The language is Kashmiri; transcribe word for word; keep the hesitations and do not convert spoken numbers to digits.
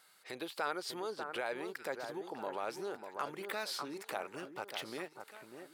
ہندوستانس منٛز ڈرائیونگ تجربُک موازنہٕ امریکہ سۭتۍ کرنہٕ پتہٕ چھُ مےٚ